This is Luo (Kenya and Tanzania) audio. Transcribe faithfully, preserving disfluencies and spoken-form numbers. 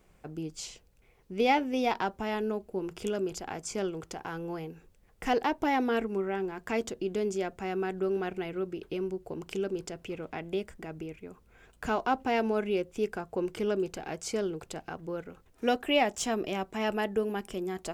abich. Dhi adhiya apaya no kuom kilomita achiel nukta ang'wen. Kal apaya mar Murang'a kaito idonji apaya maduong' mar Nairobi Embu kuom kilomita piero adek gabiriyo. Kaw apaya morie Thika kuom kilomita achiel nukta aboro. Lokri acham e apaya maduong' ma Kenyatta